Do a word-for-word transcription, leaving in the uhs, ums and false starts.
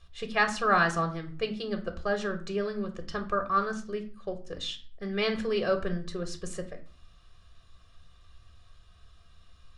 She cast her eyes on him, thinking of the pleasure of dealing with the temper honestly coltish and manfully open to a specific.